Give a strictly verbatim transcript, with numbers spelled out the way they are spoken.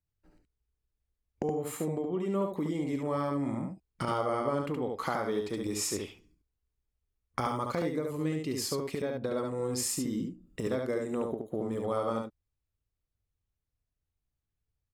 Obufumbo bulina okuyingirwamu abo abantu bokka abeetegese. Amaka ye gavumenti esookera ddala mu nsi era galina okukuumibwa abantu